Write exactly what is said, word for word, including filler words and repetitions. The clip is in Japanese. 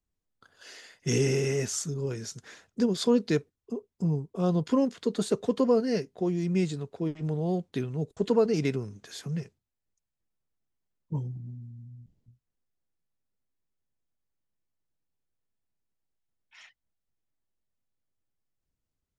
ええ、すごいですね。でもそれって、ううん、あの、プロンプトとしては言葉で、こういうイメージのこういうものっていうのを言葉で入れるんですよね。うん。